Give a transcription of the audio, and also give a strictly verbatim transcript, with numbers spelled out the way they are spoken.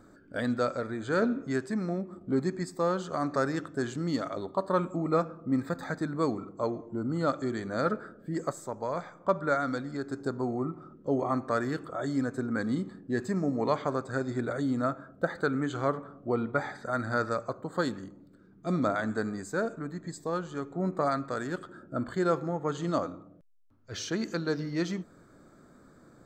عند الرجال يتم لو ديبيستاج عن طريق تجميع القطرة الأولى من فتحة البول أو لو ميا أورينير في الصباح قبل عملية التبول، أو عن طريق عينة المني. يتم ملاحظة هذه العينة تحت المجهر والبحث عن هذا الطفيلي. أما عند النساء لو ديبيستاج يكون عن طريق ان بريلافمون فاجينال. الشيء الذي يجب